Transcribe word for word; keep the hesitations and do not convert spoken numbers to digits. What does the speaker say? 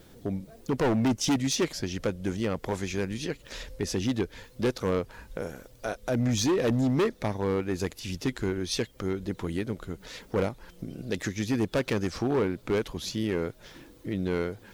au, non pas au métier du cirque, il ne s'agit pas de devenir un professionnel du cirque, mais il s'agit de, d'être euh, euh, amusé, animé par euh, les activités que le cirque peut déployer. Donc euh, voilà, la curiosité n'est pas qu'un défaut, elle peut être aussi euh, une,